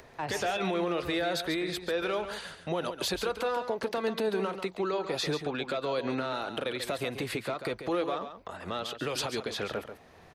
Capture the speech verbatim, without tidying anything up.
¿Qué tal? Muy buenos días, Chris, Pedro. Bueno, se trata concretamente de un artículo que ha sido publicado en una revista científica que prueba, además, lo sabio que es el refresco.